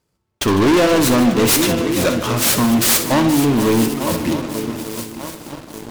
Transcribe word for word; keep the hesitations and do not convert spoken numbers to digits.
To realize one's destiny is a person's only way of being.